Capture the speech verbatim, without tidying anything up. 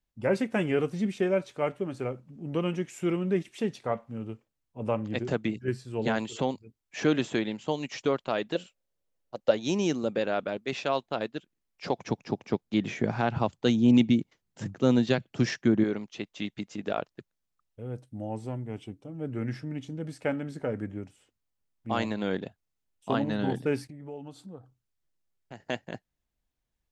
gerçekten yaratıcı bir şeyler çıkartıyor mesela. Bundan önceki sürümünde hiçbir şey çıkartmıyordu adam E gibi. tabii Ücretsiz olan yani son sürümünde. şöyle söyleyeyim son üç dört aydır hatta yeni yılla beraber beş altı aydır çok çok çok çok gelişiyor. Her hafta yeni bir tıklanacak tuş görüyorum ChatGPT'de artık. Evet, muazzam gerçekten ve dönüşümün içinde biz kendimizi kaybediyoruz bir Aynen yandan. öyle. Sonumuz Aynen öyle. Dostoyevski gibi olmasın da.